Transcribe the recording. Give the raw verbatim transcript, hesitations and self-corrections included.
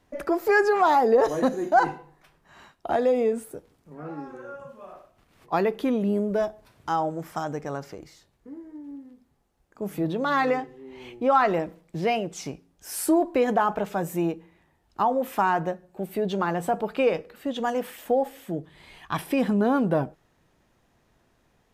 Com fio de malha. Olha isso. Olha que linda a almofada que ela fez. Com fio de malha. E olha, gente, super dá pra fazer almofada com fio de malha. Sabe por quê? Porque o fio de malha é fofo. A Fernanda...